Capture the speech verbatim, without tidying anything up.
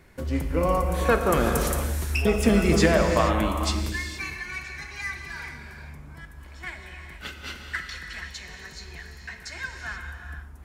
Certamente. Lezioni di Geova, amici. A chi piace la magia? A Geova.